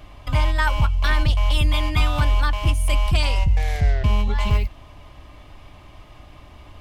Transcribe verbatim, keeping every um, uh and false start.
They like what I'm eating and they want my piece of cake.